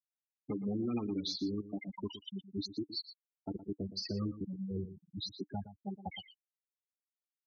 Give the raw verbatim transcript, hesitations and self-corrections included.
Promoure l'elaboració de recursos lingüístics per potenciar l'enteniment, justificar